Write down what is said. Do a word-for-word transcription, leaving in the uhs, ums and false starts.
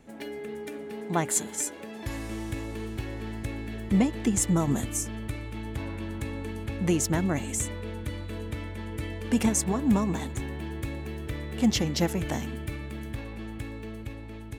Lexus. Make these moments, these memories, because one moment can change everything.